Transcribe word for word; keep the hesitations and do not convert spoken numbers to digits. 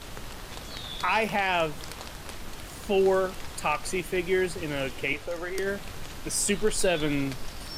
I have four Toxie figures in a case over here. The Super seven